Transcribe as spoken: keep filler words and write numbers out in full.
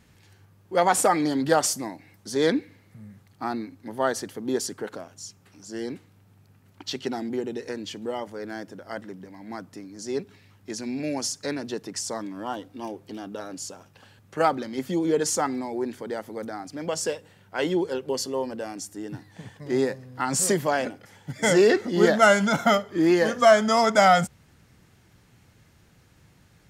We have a song named Gas now, Zane, mm. and my voice it for Basic Records, Zane. Chicken and Beard the Entry, Bravo United, Adlib, them a mad thing, Zane. It's the most energetic song right now in a dancehall. Problem, if you hear the song now, win for the Africa dance. Remember say, are you help us allow me dance to, you know? Yeah, and Sifa, you know. See? Yeah. With my no, yeah. with my no dance.